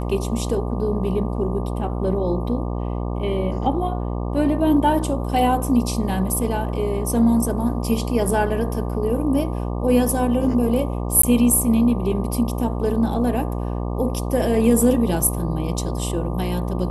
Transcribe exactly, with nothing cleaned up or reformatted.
Geçmişte okuduğum bilim kurgu kitapları oldu. Ee, ama böyle ben daha çok hayatın içinden mesela e, zaman zaman çeşitli yazarlara takılıyorum ve o yazarların böyle serisini ne bileyim bütün kitaplarını alarak o kita- yazarı biraz tanımaya çalışıyorum. Hayata